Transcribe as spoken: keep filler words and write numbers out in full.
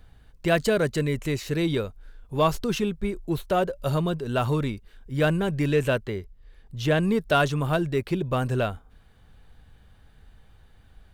त्याच्या रचनेचे श्रेय वास्तुशिल्पी उस्ताद अहमद लाहोरी यांना दिले जाते, ज्यांनी ताजमहाल देखील बांधला.